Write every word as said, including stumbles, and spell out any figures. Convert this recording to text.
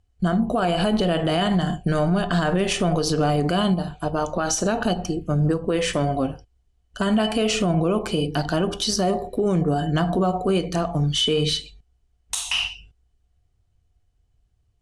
Namukwaya Hajara Diana n'omwe aha beeshongozi ba Uganda abakwasira akati omu by'okweshongora kandi akeeshongoro ke akarikukizayo kukundwa nakuba kweta omusheeshe.